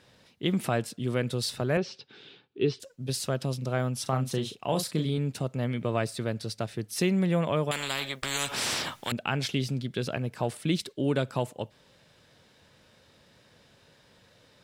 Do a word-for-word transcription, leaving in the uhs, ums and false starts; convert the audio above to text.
ebenfalls Juventus verlässt, ist bis zweitausenddreiundzwanzig ausgeliehen. Tottenham überweist Juventus dafür zehn Millionen Euro an Leihgebühr und anschließend gibt es eine Kaufpflicht oder Kaufoption.